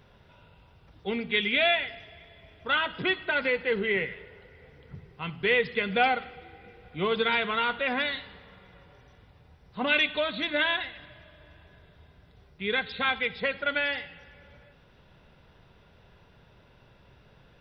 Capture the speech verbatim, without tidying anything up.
उनके लिए प्राथमिकता देते हुए हम देश के अंदर योजनाएं बनाते हैं। हमारी कोशिश है कि रक्षा के क्षेत्र में